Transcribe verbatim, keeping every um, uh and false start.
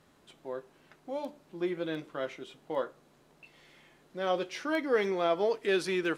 support, we'll leave it in pressure support. Now the triggering level is either